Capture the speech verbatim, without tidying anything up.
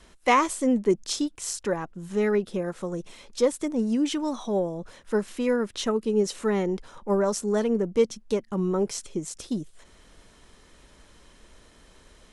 Fasten the cheek strap very carefully, just in the usual hole, for fear of choking his friend or else letting the bit get amongst his teeth.